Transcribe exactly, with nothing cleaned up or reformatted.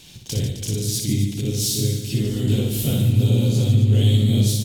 Take the skeet, the secure defenders, and bring us